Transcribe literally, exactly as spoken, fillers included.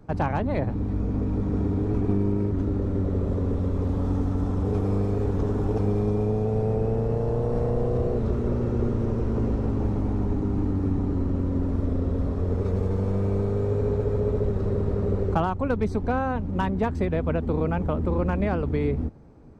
acaranya ya. Kalau aku lebih suka nanjak sih daripada turunan. Kalau turunan ya lebih